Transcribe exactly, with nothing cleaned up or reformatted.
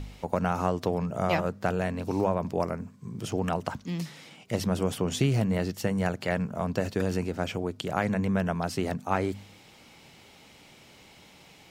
kokonaan haltuun äh, tälleen niin kuin luovan puolen suunnalta. Mm. Ensin mä suostuin siihen ja sitten sen jälkeen on tehty Helsinki Fashion Weekia aina nimenomaan siihen aikaan.